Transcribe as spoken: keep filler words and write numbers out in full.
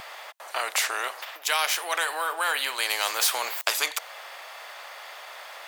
Oh, true. Josh, what are, where, where are you leaning on this one? I think